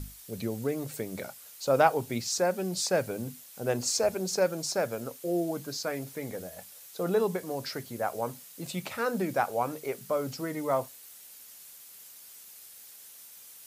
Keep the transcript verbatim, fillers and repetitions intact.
with your ring finger. So that would be seven, seven, and then seven, seven, seven, all with the same finger there. So a little bit more tricky, that one. If you can do that one, it bodes really well.